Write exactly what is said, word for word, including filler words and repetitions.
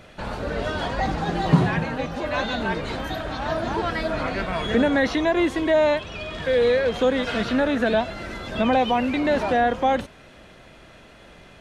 പിന്നെ മെഷീനറീസിൻ്റെ sorry machineries അല്ല, നമ്മളെ വണ്ടിൻ്റെ സ്പെയർ പാർട്സ്